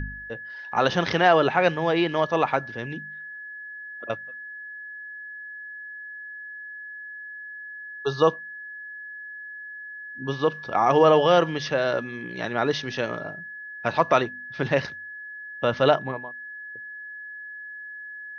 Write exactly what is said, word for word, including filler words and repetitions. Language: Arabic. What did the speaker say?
علشان خناقه ولا حاجه، ان هو ايه، ان هو يطلع حد، فاهمني؟ ف- بالظبط. بالظبط، هو لو غير مش ه... يعني معلش مش ه... هتحط عليه في الاخر. ف- فلا ما... ما